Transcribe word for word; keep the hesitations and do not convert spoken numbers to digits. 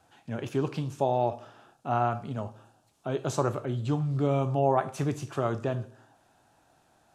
You know, if you're looking for, um, you know, a, a sort of a younger, more activity crowd, then